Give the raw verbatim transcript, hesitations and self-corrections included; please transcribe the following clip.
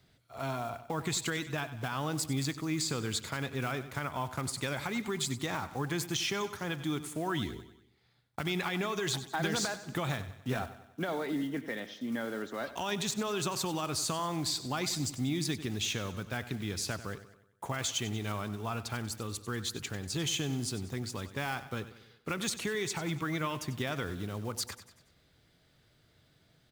uh, orchestrate that balance musically? So there's kind of, it kind of all comes together. How do you bridge the gap? Or does the show kind of do it for you? I mean, I know there's, I there's, about, go ahead. Yeah. No, you can finish. You know there was what? Oh, I just know there's also a lot of songs, licensed music in the show, but that can be a separate question, you know, and a lot of times those bridge the transitions and things like that. But, but I'm just curious how you bring it all together. You know, what's